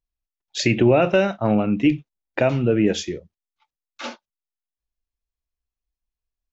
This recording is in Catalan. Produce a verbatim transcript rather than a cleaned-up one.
Situada en l'antic camp d'aviació.